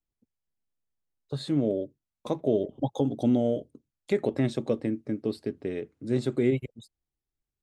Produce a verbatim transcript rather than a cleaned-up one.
私も過去、まあ、この、この結構転職は転々としてて、前職営業